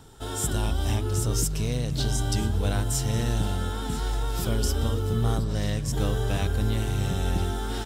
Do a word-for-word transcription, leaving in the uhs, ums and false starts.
Stop acting so scared, just do what I tell. First both of my legs, go back on your head.